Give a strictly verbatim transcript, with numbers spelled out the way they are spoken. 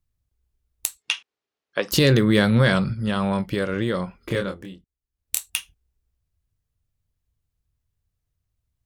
Achiel ewi ang'wen nyang'o piero ariyo kelo abich.